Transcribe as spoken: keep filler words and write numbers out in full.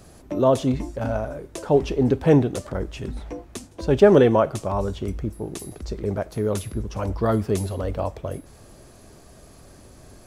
largely uh, culture-independent approaches. So generally in microbiology, people, particularly in bacteriology, people try and grow things on agar plates.